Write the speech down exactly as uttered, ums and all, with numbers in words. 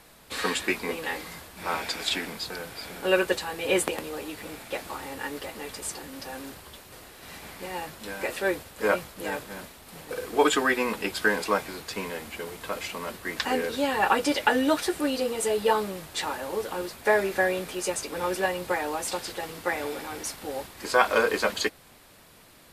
from speaking you know. uh, to the students. Uh, so. A lot of the time it is the only way you can get by and, and get noticed and um, yeah, yeah, get through. Yeah, yeah. yeah. yeah. Uh, what was your reading experience like as a teenager? We touched on that briefly. Um, yeah, I did a lot of reading as a young child. I was very, very enthusiastic when I was learning Braille. I started learning Braille when I was four. Is that uh, is that particular?